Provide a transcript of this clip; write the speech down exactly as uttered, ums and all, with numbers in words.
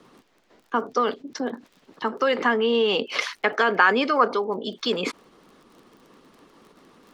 닭도리, 닭도리탕이 약간 난이도가 조금 있긴 있어.